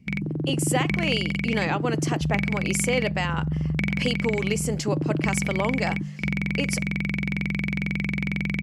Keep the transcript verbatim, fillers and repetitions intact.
Exactly. You know, I want to touch back on what you said about people listen to a podcast for longer. It's